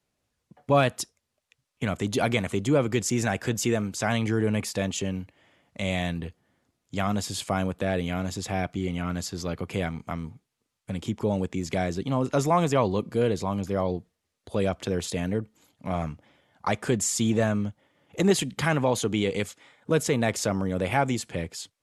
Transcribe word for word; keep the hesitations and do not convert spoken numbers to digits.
But, you know, if they do, again, if they do have a good season, I could see them signing Jrue to an extension, and Giannis is fine with that, and Giannis is happy, and Giannis is like, okay, I'm I'm going to keep going with these guys. You know, as long as they all look good, as long as they all play up to their standard, um, I could see them. And this would kind of also be if, let's say next summer, you know, they have these picks,